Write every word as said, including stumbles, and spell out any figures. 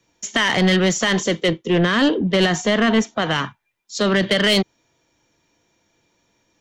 Està en el vessant septentrional de la Serra d'Espadà, sobre terreny